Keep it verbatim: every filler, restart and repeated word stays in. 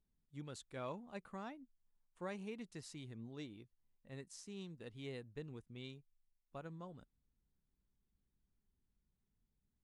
"You must go?" I cried, for I hated to see him leave, and it seemed that he had been with me but a moment.